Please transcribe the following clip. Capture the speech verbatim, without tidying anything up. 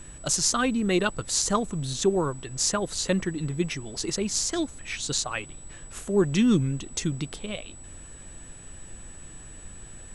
A society made up of self-absorbed and self-centered individuals is a selfish society, foredoomed to decay.